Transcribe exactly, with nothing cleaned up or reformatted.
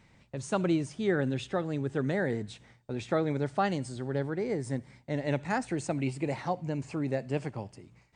If somebody is here and they're struggling with their marriage, or they're struggling with their finances, or whatever it is, and, and, and a pastor is somebody who's going to help them through that difficulty.